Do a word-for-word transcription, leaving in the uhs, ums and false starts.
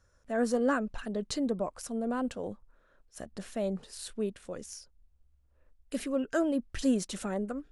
"There is a lamp and a tinder-box on the mantel," said the faint, sweet voice. "If you will only please to find them,